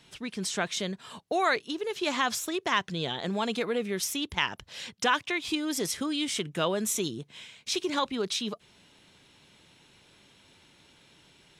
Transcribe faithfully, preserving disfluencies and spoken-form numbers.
reconstruction, or even if you have sleep apnea and want to get rid of your C PAP, Doctor Hughes is who you should go and see. She can help you achieve